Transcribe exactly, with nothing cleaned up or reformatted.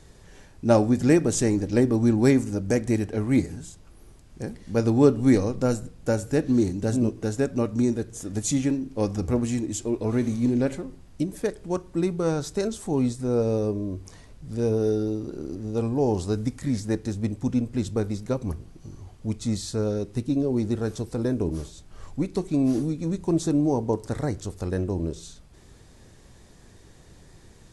Now, with Labour saying that Labour will waive the backdated arrears, yeah, by the word will, does does that mean, does, mm. not, does that not mean that the decision or the proposition is al already unilateral? In fact, what Labour stands for is the, um, the, the laws, the decrees that has been put in place by this government, which is uh, taking away the rights of the landowners. We're talking, we, we concern more about the rights of the landowners.